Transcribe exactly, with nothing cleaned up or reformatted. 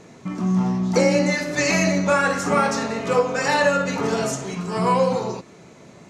And if anybody's watching, it don't matter because we grown.